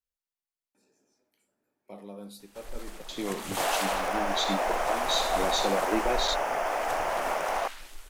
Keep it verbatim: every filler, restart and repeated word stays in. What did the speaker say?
Per la densitat d'habitació i els moviments importants a les seves ribes.